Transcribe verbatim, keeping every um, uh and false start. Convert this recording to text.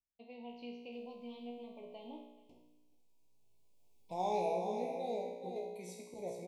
या फिर हर चीज के लिए बहुत ध्यान रखना पड़ता है ना। हाँ यार, मतलब ना, मतलब किसी को रखना